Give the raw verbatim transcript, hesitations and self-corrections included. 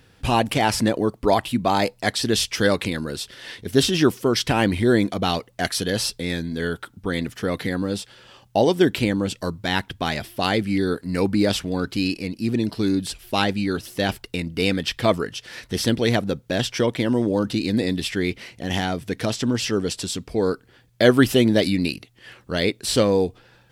Podcast network brought to you by Exodus Trail Cameras. If this is your first time hearing about Exodus and their brand of trail cameras, all of their cameras are backed by a five-year no B S warranty and even includes five-year theft and damage coverage. They simply have the best trail camera warranty in the industry and have the customer service to support everything that you need, right? So